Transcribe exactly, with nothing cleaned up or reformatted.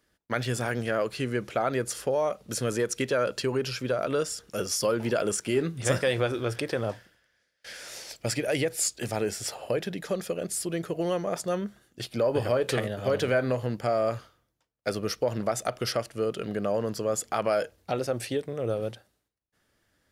manche sagen ja, okay, wir planen jetzt vor, beziehungsweise jetzt geht ja theoretisch wieder alles, also es soll wieder alles gehen. Ich weiß gar nicht, was, was geht denn ab? Was geht jetzt? Warte, ist es heute die Konferenz zu den Corona-Maßnahmen? Ich glaube, ich heute, heute werden noch ein paar, also besprochen, was abgeschafft wird im Genauen und sowas, aber... Alles am vierten oder was?